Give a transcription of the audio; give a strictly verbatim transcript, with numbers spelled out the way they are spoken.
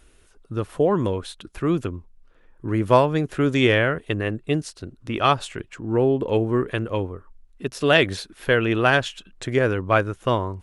the foremost through them. Revolving through the air in an instant, the ostrich rolled over and over, its legs fairly lashed together by the thong.